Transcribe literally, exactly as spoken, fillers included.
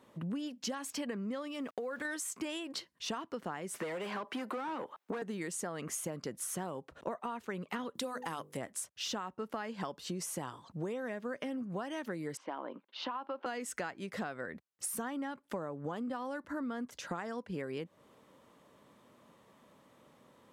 We just hit a million orders stage. Shopify's there to help you grow. Whether you're selling scented soap or offering outdoor outfits, Shopify helps you sell. Wherever and whatever you're selling, Shopify's got you covered. Sign up for a one dollar per month trial period